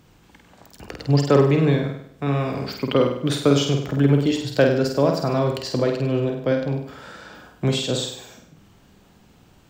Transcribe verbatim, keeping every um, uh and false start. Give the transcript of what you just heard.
Потому что рубины э, что-то достаточно проблематично стали доставаться, а навыки собаке нужны. Поэтому мы сейчас